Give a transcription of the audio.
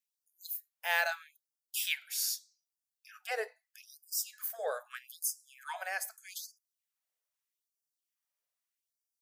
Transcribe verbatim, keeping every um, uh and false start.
Adam Pearce. You don't get it, but you've seen it before when Roman asked the question.